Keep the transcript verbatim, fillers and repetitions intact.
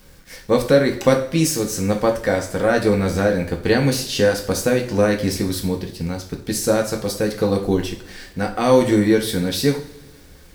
Во-вторых, подписываться на подкаст «Радио Назаренко» прямо сейчас, поставить лайк, если вы смотрите нас, подписаться, поставить колокольчик на аудиоверсию, на всех